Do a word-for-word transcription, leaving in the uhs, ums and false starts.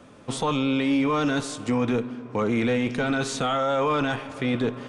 نصلي ونسجد وإليك نسعى ونحفد